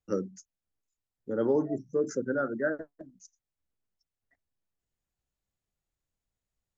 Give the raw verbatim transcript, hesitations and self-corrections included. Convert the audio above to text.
هاد. انا بقول بالصدفه طلع بجد.